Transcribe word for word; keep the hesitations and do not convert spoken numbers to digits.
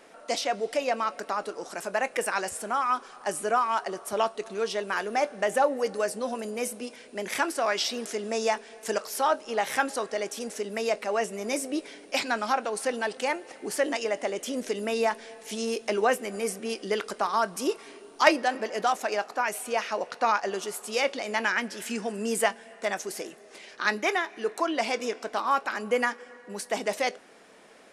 تشابكية مع القطاعات الأخرى، فبركز على الصناعة، الزراعة، الاتصالات، تكنولوجيا المعلومات، بزود وزنهم النسبي من خمسة وعشرين بالمئة في الاقتصاد إلى خمسة وثلاثين بالمئة كوزن نسبي. إحنا النهاردة وصلنا لكام؟ وصلنا إلى ثلاثين بالمئة في الوزن النسبي للقطاعات دي، أيضا بالإضافة إلى قطاع السياحة وقطاع اللوجستيات، لأن أنا عندي فيهم ميزة تنافسية. عندنا لكل هذه القطاعات عندنا مستهدفات